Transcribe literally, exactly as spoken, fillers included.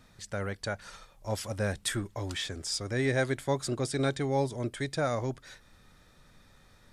Director of the Two Oceans. So there you have it, folks. Nkosinathi Walls on Twitter. I hope